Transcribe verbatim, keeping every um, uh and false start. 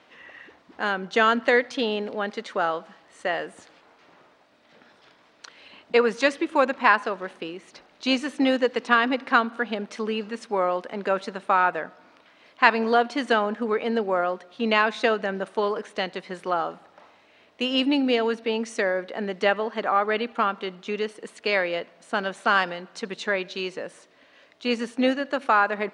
Um, John thirteen, one to twelve says, "It was just before the Passover feast. Jesus knew that the time had come for him to leave this world and go to the Father. Having loved his own who were in the world, he now showed them the full extent of his love. The evening meal was being served, and the devil had already prompted Judas Iscariot, son of Simon, to betray Jesus. Jesus knew that the Father had